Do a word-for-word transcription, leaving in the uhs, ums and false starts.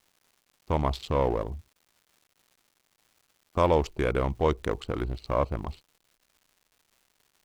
Thomas Sowell. Taloustiede on poikkeuksellisessa asemassa.